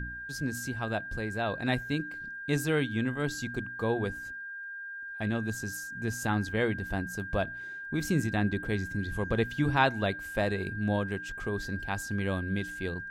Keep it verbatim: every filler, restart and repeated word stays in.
Just going to see how that plays out. And I think, is there a universe you could go with? I know this is this sounds very defensive, but we've seen Zidane do crazy things before. But if you had like Fede, Modric, Kroos, and Casemiro in midfield,